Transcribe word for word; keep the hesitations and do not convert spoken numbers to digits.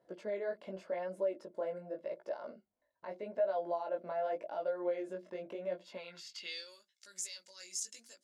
betrayer can translate to blaming the victim. I think that a lot of my, like, other ways of thinking have changed, too. For example, I used to think that